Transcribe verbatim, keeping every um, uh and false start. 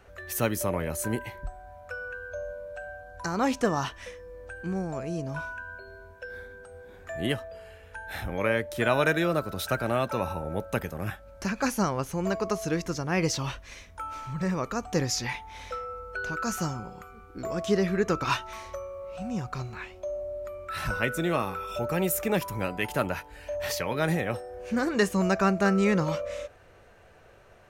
久々の休み。あの人はもういいの？いいよ。俺嫌われるようなことしたかなとは思ったけどな。タカさんはそんなことする人じゃないでしょ。俺分かってるし。タカさんを浮気で振るとか意味わかんない。あいつには他に好きな人ができたんだ。しょうがねえよ。なんでそんな簡単に言うの？